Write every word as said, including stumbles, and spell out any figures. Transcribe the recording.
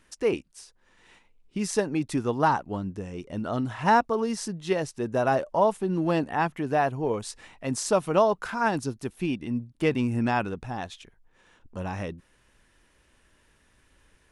States. He sent me to the lot one day and unhappily suggested that I often went after that horse and suffered all kinds of defeat in getting him out of the pasture. But I had